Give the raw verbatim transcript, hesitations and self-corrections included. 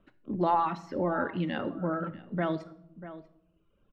loss or, you know, were relative